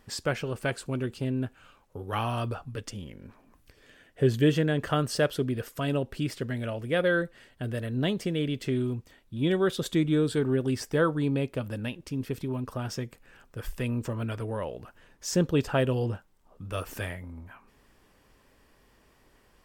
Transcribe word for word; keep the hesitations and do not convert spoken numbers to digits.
special effects wonderkin Rob Bottin. His vision and concepts would be the final piece to bring it all together, and then in nineteen eighty-two, Universal Studios would release their remake of the nineteen fifty-one classic, The Thing from Another World, simply titled The Thing.